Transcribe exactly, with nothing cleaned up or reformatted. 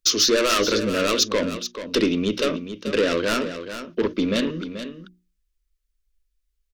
associada a altres minerals com tridimita, realgar, orpiment,